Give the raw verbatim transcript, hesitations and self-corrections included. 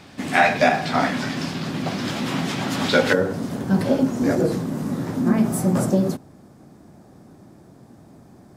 at that time. Is that fair? Okay. Yeah. All right, since states